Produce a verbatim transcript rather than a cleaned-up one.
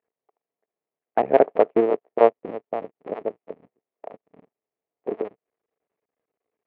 I heard what you were talking about the other thing.